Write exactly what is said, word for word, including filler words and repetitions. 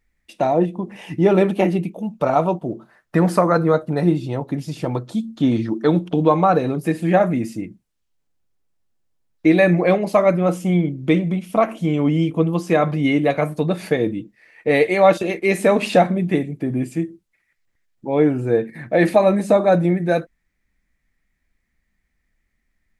nostálgico. E eu lembro que a gente comprava, pô. Tem um salgadinho aqui na região que ele se chama Que Queijo. É um todo amarelo. Não sei se tu já visse. Ele é, mu- é um salgadinho assim, bem, bem fraquinho. E quando você abre ele, a casa toda fede. É, eu acho e- esse é o charme dele, entendeu? Esse- Pois é. Aí falando em salgadinho, me dá.